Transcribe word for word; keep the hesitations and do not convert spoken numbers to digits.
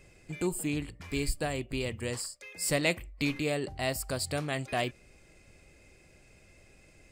To field, paste the I P address, select T T L as custom and type